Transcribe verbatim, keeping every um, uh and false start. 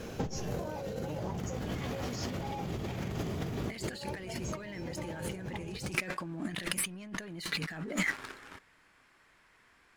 Esto se calificó en la investigación periodística como enriquecimiento inexplicable.